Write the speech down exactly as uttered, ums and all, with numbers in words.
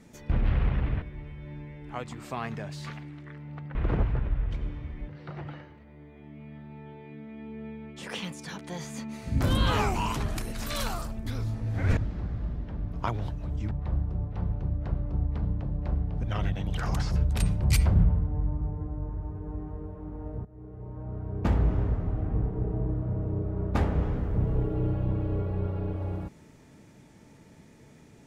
How'd you find us? You can't stop this. I want what you... but not at any cost.